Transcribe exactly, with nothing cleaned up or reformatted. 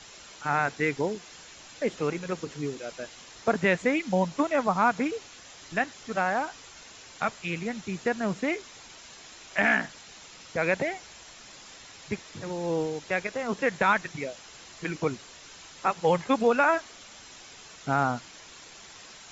हाँ देखो, स्टोरी में तो कुछ भी हो जाता है। पर जैसे ही मोन्टू ने वहां भी लंच चुराया, अब एलियन टीचर ने उसे क्या कहते हैं, दिक- वो क्या कहते हैं, उसे डांट दिया। बिल्कुल। अब मोन्टू बोला। हाँ।